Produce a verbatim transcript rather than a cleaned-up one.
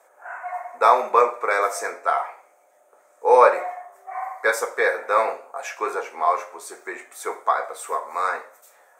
Dá um banco para ela sentar. Ore. Peça perdão às coisas maus que você fez para o seu pai, para sua mãe.